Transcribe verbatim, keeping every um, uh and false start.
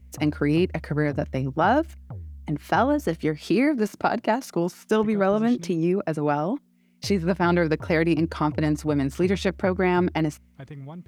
and create a career that they love. And fellas, if you're here, this podcast will still be relevant to you as well. She's the founder of the Clarity and Confidence Women's Leadership Program and is